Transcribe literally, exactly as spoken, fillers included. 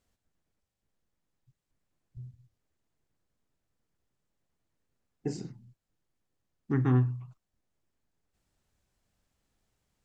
Isso. Uhum.